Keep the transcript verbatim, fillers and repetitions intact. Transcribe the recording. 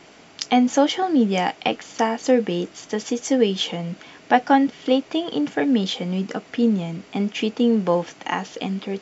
And social media exacerbates the situation by conflating information with opinion and treating both as entertainment.